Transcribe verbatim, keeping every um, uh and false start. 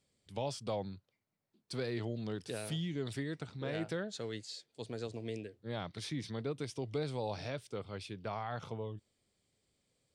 was dan tweehonderdvierenveertig ja. meter. Ja, zoiets. Volgens mij zelfs nog minder. Ja, precies. Maar dat is toch best wel heftig als je daar gewoon